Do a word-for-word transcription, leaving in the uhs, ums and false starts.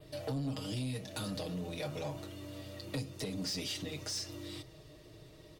und red an der neuen Block. Es denkt sich nix.